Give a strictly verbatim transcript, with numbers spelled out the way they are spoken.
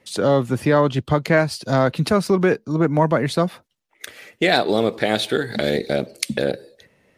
of the Theology Podcast. Uh, can you tell us a little bit, a little bit more about yourself? Yeah, well, I'm a pastor. I uh, uh,